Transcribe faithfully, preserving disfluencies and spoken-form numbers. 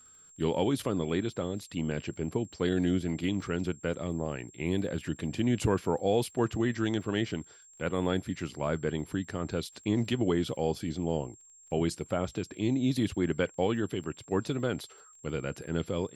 You'll always find the latest odds, team matchup info, player news, and game trends at BetOnline. And as your continued source for all sports wagering information, BetOnline features live betting, free contests, and giveaways all season long. Always the fastest and easiest way to bet all your favorite sports and events, whether that's N F L,